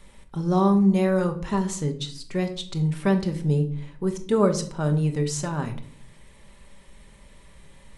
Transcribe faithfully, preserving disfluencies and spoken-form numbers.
A long, narrow passage stretched in front of me, with doors upon either side.